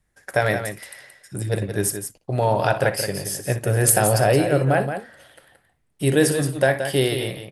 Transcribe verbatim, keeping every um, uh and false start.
exactamente, sus diferentes como atracciones. Entonces estábamos ahí normal y resulta que